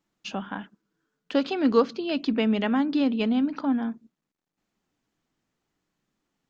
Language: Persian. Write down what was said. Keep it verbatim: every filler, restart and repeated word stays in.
شوهر: تو که میگفتی یکی بمیره من گریه نمی کنم.